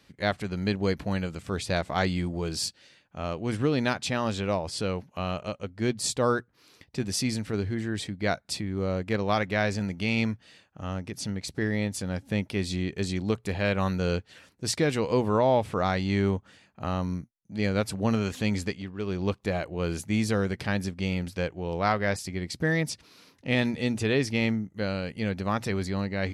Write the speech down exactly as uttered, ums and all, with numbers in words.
after the midway point of the first half, I U was uh, was really not challenged at all. So uh, a, a good start to the season for the Hoosiers, who got to uh, get a lot of guys in the game, uh, get some experience. And I think as you as you looked ahead on the, the schedule overall for I U, um, you know, that's one of the things that you really looked at was these are the kinds of games that will allow guys to get experience. And in today's game, uh, you know, Devontae was the only guy